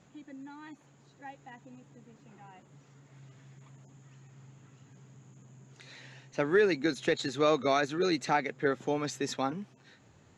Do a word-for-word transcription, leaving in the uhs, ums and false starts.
Keep a nice straight back in this position, guys. So really good stretch as well, guys. Really target piriformis, this one.